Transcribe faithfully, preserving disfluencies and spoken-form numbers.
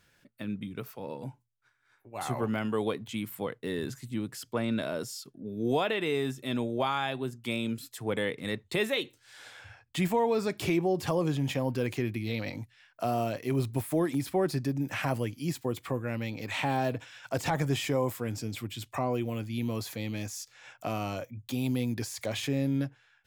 and beautiful wow. to remember what G four is. Could you explain to us what it is and why was games Twitter in a tizzy? G four was a cable television channel dedicated to gaming. Uh, it was before esports. It didn't have like esports programming. It had Attack of the Show, for instance, which is probably one of the most famous uh, gaming discussion